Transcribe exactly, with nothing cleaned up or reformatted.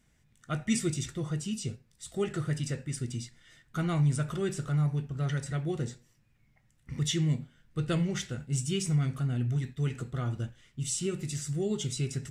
Отписывайтесь, кто хотите, сколько хотите отписывайтесь. Канал не закроется, канал будет продолжать работать. Почему? Потому что здесь, на моем канале, будет только правда. И все вот эти сволочи, все эти